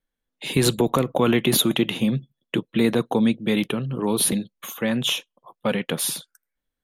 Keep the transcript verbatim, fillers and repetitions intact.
His vocal quality suited him to play the comic baritone roles in French operettas.